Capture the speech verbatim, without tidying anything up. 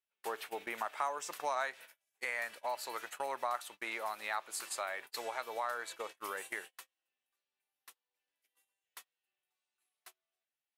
which will be my power supply, and also the controller box will be on the opposite side. So we'll have the wires go through right here.